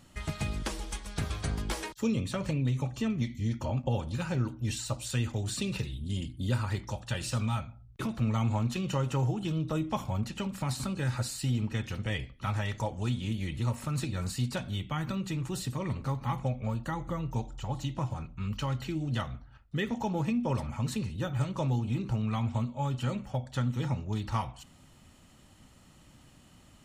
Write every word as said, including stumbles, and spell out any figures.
歡迎收聽美國之音粵語廣播，而家係六月十四號星期二，以下係國際新聞。美國同南韓正在做好應對北韓即將發生嘅核試驗嘅準備，但係國會議員以及分析人士質疑拜登政府是否能夠打破外交僵局，阻止北韓唔再挑釁。美國國務卿布林肯星期一喺國務院同南韓外長朴振舉行會談。